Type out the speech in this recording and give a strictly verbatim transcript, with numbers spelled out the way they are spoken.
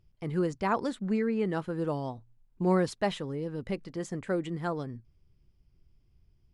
and who is doubtless weary enough of it all, more especially of Epictetus and Trojan Helen.